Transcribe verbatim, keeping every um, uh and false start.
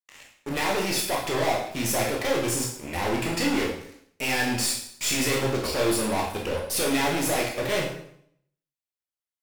Now that he's fucked her up, he's like, okay, this is, now we continue. And she's able to close and lock the door. So now he's like, okay,